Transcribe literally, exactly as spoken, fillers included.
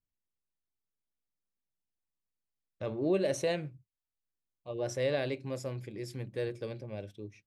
طب قول اسامي. الله سهل عليك مثلا في الاسم التالت لو انت ما عرفتوش.